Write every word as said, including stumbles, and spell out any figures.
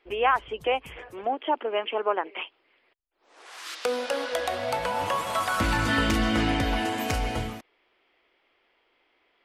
día, así que mucha prudencia al volante.